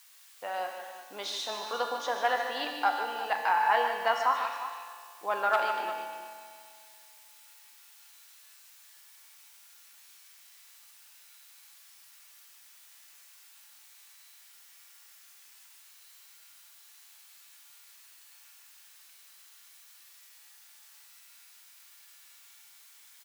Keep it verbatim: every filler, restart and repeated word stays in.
مش المفروض اكون شغاله فيه اقول لا، هل ده صح ولا رايك ايه؟